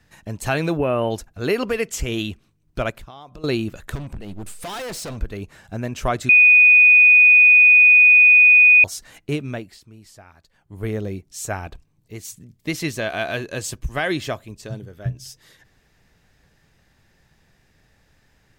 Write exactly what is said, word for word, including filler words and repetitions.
and telling the world a little bit of tea, but I can't believe a company would fire somebody and then try to else. It makes me sad, really sad. It's This is a, a, a very shocking turn of events.